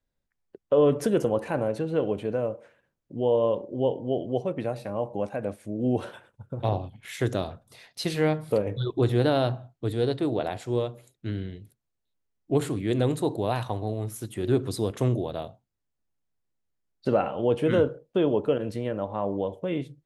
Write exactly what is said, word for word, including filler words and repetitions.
呃，这个怎么看呢？就是我觉得我我我我会比较想要国泰的服务。哦，是的，其实对，我我觉得，我觉得对我来说，嗯，我属于能做国外航空公司，绝对不做中国的。是吧？我觉得嗯对我个人经验的话，我会